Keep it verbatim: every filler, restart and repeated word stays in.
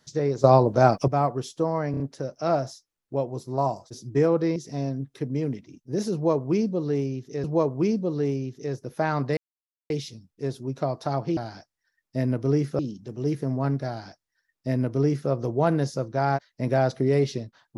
Today is all about, about restoring to us what was lost. It's buildings and community. This is what we believe is what we believe is the foundation, is we call Tawheed, and the belief of the belief in one God, and the belief of the oneness of God and God's creation.